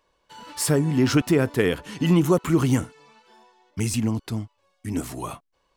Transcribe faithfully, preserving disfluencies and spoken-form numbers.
Saül est jeté à terre, il n'y voit plus rien. Mais il entend une voix.